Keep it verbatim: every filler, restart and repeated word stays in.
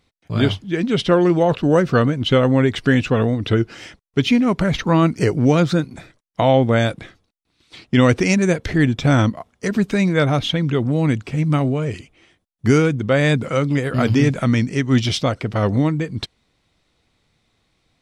Wow. Just, just totally walked away from it and said, I want to experience what I want to. But, you know, Pastor Ron, it wasn't all that. You know, at the end of that period of time, everything that I seemed to have wanted came my way. Good, the bad, the ugly, mm-hmm. I did. I mean, it was just like if I wanted it and